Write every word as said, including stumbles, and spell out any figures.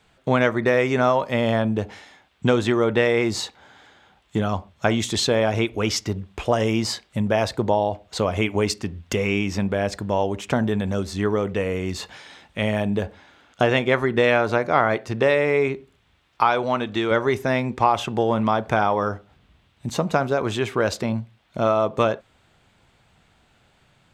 win every day, you know, and no zero days. You know, I used to say I hate wasted plays in basketball, so I hate wasted days in basketball, which turned into no zero days. And I think every day I was like, all right, today I want to do everything possible in my power. And sometimes that was just resting, uh, but